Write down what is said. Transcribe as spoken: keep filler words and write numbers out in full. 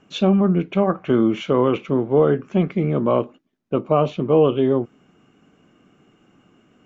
someone to talk to so as to avoid thinking about the possibility of